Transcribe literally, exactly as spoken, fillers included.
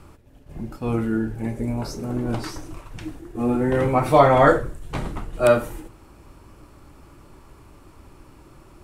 Enclosure. Anything else that I missed? My living room, my fine art of